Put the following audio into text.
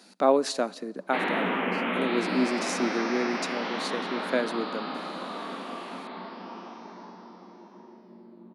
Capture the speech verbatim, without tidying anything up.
Bowers started after Evans, and it was easy to see the really terrible state of affairs with them.